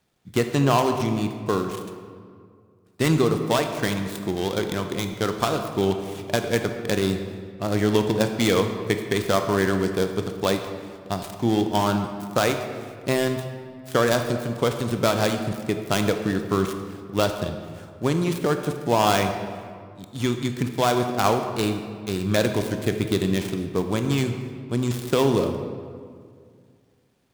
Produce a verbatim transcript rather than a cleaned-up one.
Get the knowledge you need first. Then go to flight training school, uh, you know, and go to pilot school at, at a, at a uh, your local F B O, fixed base operator with a with a flight uh, school on site, and start asking some questions about how you can get signed up for your first lesson. When you start to fly, you you can fly without a, a medical certificate initially, but when you when you solo,